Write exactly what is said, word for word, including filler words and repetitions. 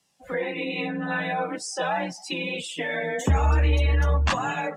Pretty in my oversized t-shirt, shawty in all black,